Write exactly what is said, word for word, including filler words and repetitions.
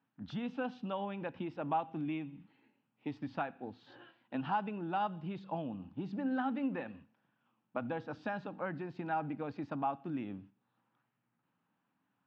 Jesus, knowing that He's about to leave His disciples, and having loved His own, He's been loving them, but there's a sense of urgency now because He's about to leave.